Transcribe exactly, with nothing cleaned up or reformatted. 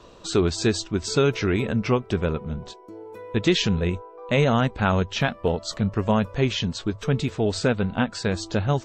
also assist with surgery and drug development. Additionally, A I-powered chatbots can provide patients with twenty-four seven access to health